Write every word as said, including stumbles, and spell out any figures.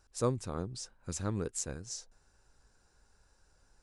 Sometimes, as Hamlet says,